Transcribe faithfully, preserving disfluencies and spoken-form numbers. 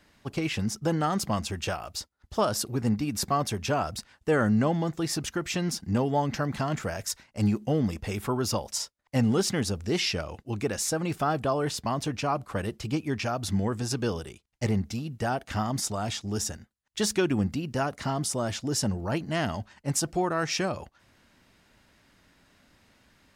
applications than non-sponsored jobs. Plus, with Indeed sponsored jobs, there are no monthly subscriptions, no long-term contracts, and you only pay for results. And listeners of this show will get a seventy-five dollars sponsored job credit to get your jobs more visibility at Indeed.com slash listen. Just go to Indeed.com slash listen right now and support our show.